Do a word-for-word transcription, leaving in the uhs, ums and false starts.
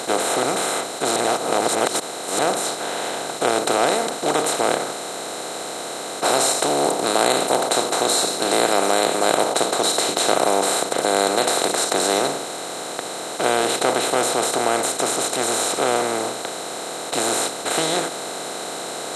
Ja, fünf ist ja, da muss man jetzt. Äh, drei oder zwei? Hast du mein Octopus-Lehrer, mein, mein Octopus-Teacher auf äh, Netflix gesehen? Äh, ich glaube, ich weiß, was du meinst. Das ist dieses, ähm, dieses Pi.